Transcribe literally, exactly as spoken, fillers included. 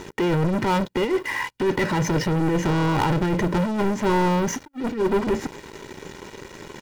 때 여름방학 때 이때 가서 좋은 데서 아르바이트도 하면서 수업도 배우고 그랬어요.